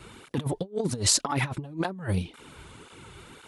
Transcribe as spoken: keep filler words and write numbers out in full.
But of all this I have no memory.